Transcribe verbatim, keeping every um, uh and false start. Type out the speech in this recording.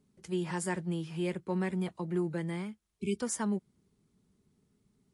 odvetví hazardných hier pomerne obľúbené, preto sa mu